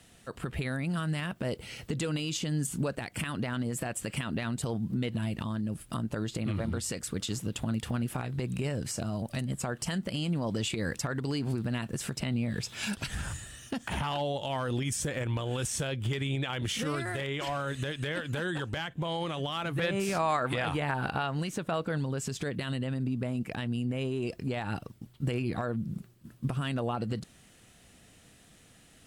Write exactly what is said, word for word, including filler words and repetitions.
preparing on that, but the donations, what that countdown is, that's the countdown till midnight on on Thursday, November sixth, which is the twenty twenty-five Big Give. So, and it's our tenth annual this year. It's hard to believe we've been at this for ten years. How are Lisa and Melissa getting? I'm sure they're, they are. They're, they're they're your backbone. A lot of it. They are. Yeah. yeah. Um, Lisa Felker and Melissa Stritt down at M and B Bank. I mean, they yeah they are behind a lot of the